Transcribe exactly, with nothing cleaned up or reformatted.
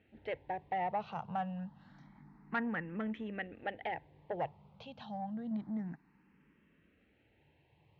เจ็บแป๊บๆอะค่ะมันมันเหมือนบางทีมันมันแอบปวดที่ท้องด้วยนิดหนึ่ง